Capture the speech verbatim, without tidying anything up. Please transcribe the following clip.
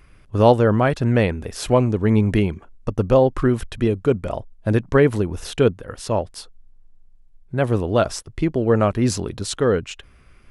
With all their might and main they swung the ringing beam, but the bell proved to be a good bell, and it bravely withstood their assaults. Nevertheless, the people were not easily discouraged.